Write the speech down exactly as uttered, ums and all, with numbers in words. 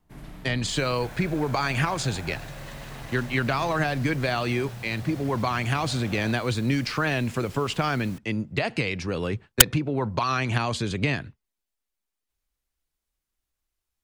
And so people were buying houses again. Your, your dollar had good value, and people were buying houses again. That was a new trend for the first time in, in decades, really, that people were buying houses again.